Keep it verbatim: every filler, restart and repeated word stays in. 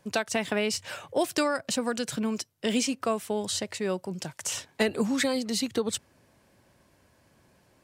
contact zijn geweest. Of door, zo wordt het genoemd, risicovol seksueel contact. En hoe zijn de ziekte op het